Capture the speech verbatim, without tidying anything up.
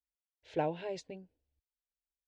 Flaghejsning